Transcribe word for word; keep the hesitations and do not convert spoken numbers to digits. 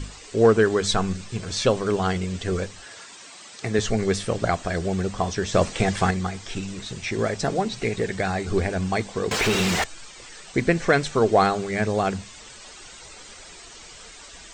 or there was some, you know, silver lining to it. And this one was filled out by a woman who calls herself Can't Find My Keys. And she writes, I once dated a guy who had a micro-peen. We'd been friends for a while, and we had a lot of